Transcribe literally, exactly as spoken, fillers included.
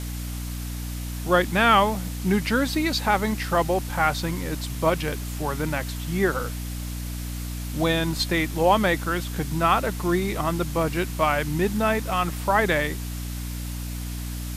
Right now, New Jersey is having trouble passing its budget for the next year. When state lawmakers could not agree on the budget by midnight on Friday,